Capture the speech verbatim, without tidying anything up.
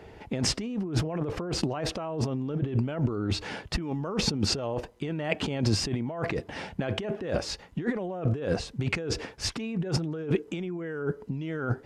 And Steve was one of the first Lifestyles Unlimited members to immerse himself in that Kansas City market. Now, get this. You're going to love this because Steve doesn't live anywhere near